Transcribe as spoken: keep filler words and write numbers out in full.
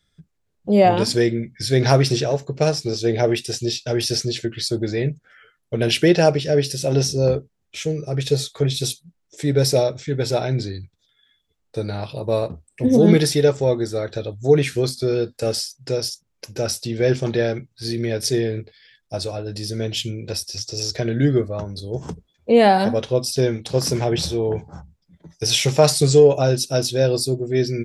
Ja. Und deswegen, deswegen habe ich nicht aufgepasst und deswegen habe ich das nicht, habe ich das nicht wirklich so gesehen. Und dann später habe ich, habe ich das alles äh, schon, habe ich das, konnte ich das viel besser, viel besser einsehen danach. Aber obwohl mir Mhm. das jeder vorher gesagt hat, obwohl ich wusste, dass, dass, dass die Welt, von der sie mir erzählen, also alle diese Menschen, dass, dass, dass es keine Lüge war und so. Ja. Aber trotzdem, trotzdem habe ich so, es ist schon fast so, als, als wäre es so gewesen,